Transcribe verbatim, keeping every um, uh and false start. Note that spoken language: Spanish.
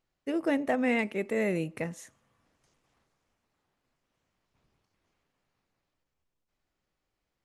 Tú cuéntame a qué te dedicas.